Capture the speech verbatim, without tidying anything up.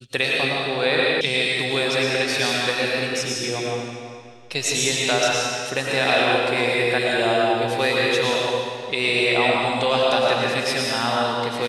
tres cuando jugué, eh, tuve esa impresión desde el principio que sí estás frente a algo que es de calidad, que fue hecho eh, a un punto bastante perfeccionado, que fue